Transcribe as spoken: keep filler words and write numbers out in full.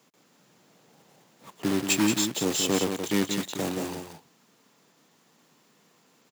включи сто сорок третий канал